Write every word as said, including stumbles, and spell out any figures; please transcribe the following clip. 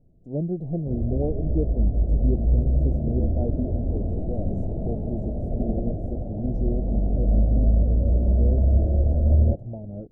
rendered Henry more indifferent to the advances made by the emperor was both his experience of the usual duplicity and sincerity of that monarch